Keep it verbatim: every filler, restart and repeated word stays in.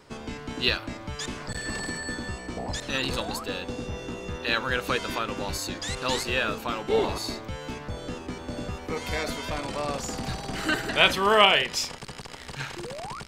Yeah. And he's almost dead. And we're gonna fight the final boss soon. Hells yeah, the final boss. Vote cast for final boss. That's right!